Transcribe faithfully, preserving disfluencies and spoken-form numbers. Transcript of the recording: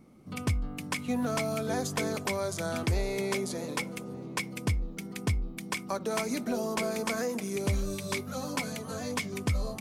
You know, last night was amazing. Although you blow my mind, you blow my mind, you blow